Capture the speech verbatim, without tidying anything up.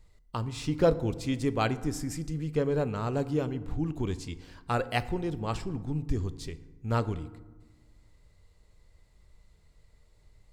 আমি স্বীকার করছি যে বাড়িতে সিসিটিভি ক্যামেরা না লাগিয়ে আমি ভুল করেছি আর এখন এর মাশুল গুনতে হচ্ছে। নাগরিক